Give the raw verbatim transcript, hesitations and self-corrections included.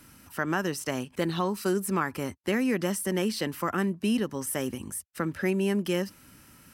For Mother's Day, then Whole Foods Market. They're your destination for unbeatable savings. From premium gifts